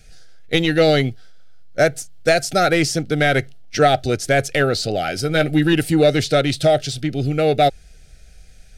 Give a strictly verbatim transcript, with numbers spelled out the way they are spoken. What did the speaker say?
And you're going, that's that's not asymptomatic droplets, that's aerosolized. And then we read a few other studies, talk to some people who know about